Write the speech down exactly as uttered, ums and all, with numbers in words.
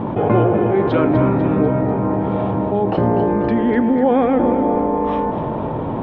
khỏi trần